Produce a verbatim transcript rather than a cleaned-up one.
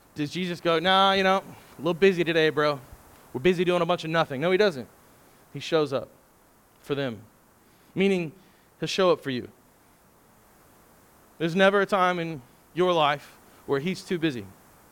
Does Jesus go, nah, you know, a little busy today, bro. We're busy doing a bunch of nothing. No, he doesn't. He shows up for them, meaning he'll show up for you. There's never a time in your life where he's too busy.